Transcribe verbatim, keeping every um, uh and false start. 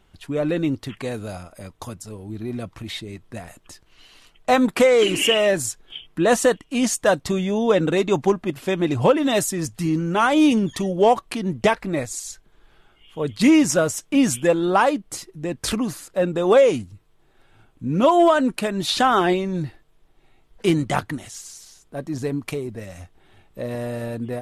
We are learning together, uh, Khodzo. We really appreciate that. M K says, blessed Easter to you and Radio Pulpit family. Holiness is denying to walk in darkness. For Jesus is the light, the truth, and the way. No one can shine in darkness. That is M K there. And uh,